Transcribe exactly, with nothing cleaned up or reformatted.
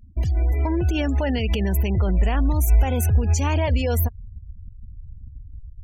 Un tiempo en el que nos encontramos para escuchar a Dios